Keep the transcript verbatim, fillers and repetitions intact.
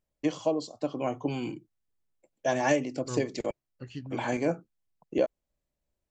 ايه خالص اعتقد انه هيكون يعني عالي توب ثلاثين اكيد ولا حاجه.